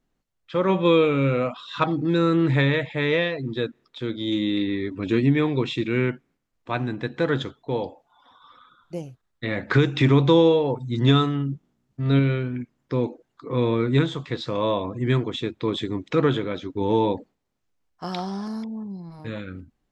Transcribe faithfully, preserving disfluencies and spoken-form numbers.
졸업을 하는 해, 해에 이제 저기 뭐죠 임용고시를 봤는데 떨어졌고, 네. 예, 그 뒤로도 이 년을 또 어, 연속해서 임용고시에 또 지금 떨어져 가지고, 아, 예,